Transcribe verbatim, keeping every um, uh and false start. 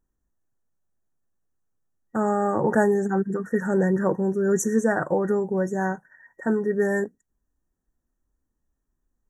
呃，我感觉咱们都非常难找工作，尤其是在欧洲国家，他们这边